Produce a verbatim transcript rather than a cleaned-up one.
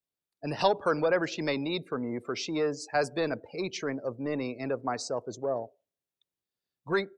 and help her in whatever she may need from you, for she is has been a patron of many and of myself as well. Greet